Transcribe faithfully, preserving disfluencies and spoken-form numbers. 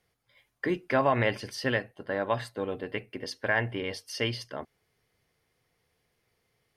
Kõike avameelselt seletada ja vastuolude tekkides brändi eest seista.